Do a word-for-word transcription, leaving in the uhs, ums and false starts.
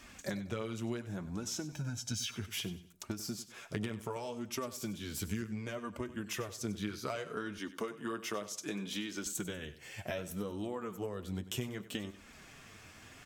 and those with him. Listen to this description. This is, again, for all who trust in Jesus. If you've never put your trust in Jesus, I urge you, put your trust in Jesus today as the Lord of Lords and the King of Kings.